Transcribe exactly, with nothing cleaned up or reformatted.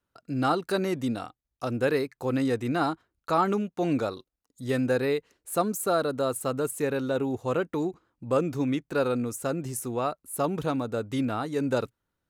ನಾಲ್ಕನೇ ದಿನ ಅಂದರೆ ಕೊನೆಯ ದಿನ ಕಾಣುಂ ಪೊಂಗಲ್, ಎಂದರೆ ಸಂಸಾರದ ಸದಸ್ಯರೆಲ್ಲರೂ ಹೊರಟು ಬಂಧುಮಿತ್ರರನ್ನು ಸಂಧಿಸುವ ಸಂಭ್ರಮದ ದಿನ ಎಂದರ್ಥ.